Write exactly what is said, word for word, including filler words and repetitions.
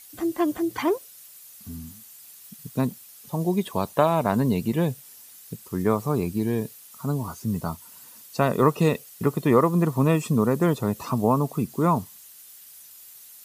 팡팡팡팡? 음, 그러니까 선곡이 좋았다라는 얘기를 돌려서 얘기를 하는 것 같습니다. 자, 이렇게 이렇게 또 여러분들이 보내주신 노래들 저희 다 모아놓고 있고요.